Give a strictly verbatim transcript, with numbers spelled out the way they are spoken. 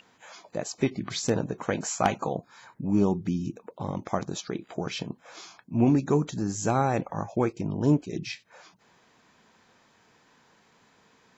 That's fifty percent of the crank cycle will be um, part of the straight portion. When we go to design our Huygens linkage,